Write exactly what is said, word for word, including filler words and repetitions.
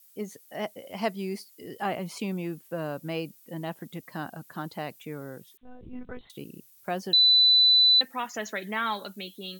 Is uh, have you? I assume you've uh, made an effort to co- uh, contact your uh, university president. The process right now of making